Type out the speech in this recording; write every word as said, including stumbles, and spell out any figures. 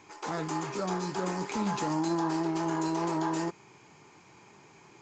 àlùjọ̀njọ̀n kíjọ̀n.